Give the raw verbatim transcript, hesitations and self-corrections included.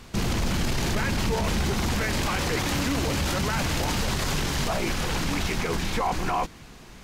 That's what the best I make you was the last one. Right, we should go shopping up.